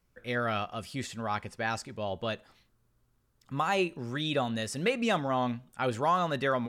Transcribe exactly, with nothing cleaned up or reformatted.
era of Houston Rockets basketball. But my read on this, and maybe I'm wrong, I was wrong on the Daryl